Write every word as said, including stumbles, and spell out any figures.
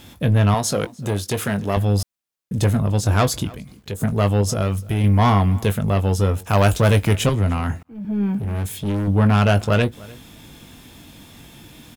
And then also there's different levels, different levels of housekeeping, different levels of being mom, different levels of how athletic your children are. Mm-hmm. You know, if you were not athletic,